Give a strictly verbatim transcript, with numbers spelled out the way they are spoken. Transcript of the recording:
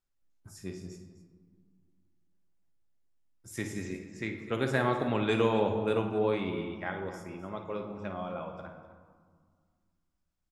Sí, sí, sí. Sí, sí, sí, sí. Creo que se llama como Little, Little Boy y algo así. No me acuerdo cómo se llamaba la otra.